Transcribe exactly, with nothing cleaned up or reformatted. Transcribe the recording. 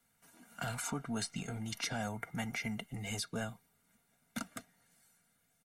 Alfred was the only child mentioned in his will.